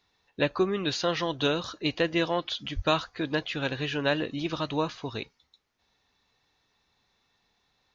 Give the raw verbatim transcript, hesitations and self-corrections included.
La commune de Saint-Jean-d'Eure est adhérente du parc naturel régional Livradois-Forêt.